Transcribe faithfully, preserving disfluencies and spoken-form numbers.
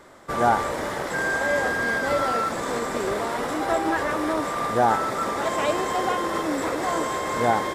Dạ. Đây là chỉ trung tâm Hạ Long thôi. Dạ. Đã cháy cái văn Hùng Thắng thôi. Dạ.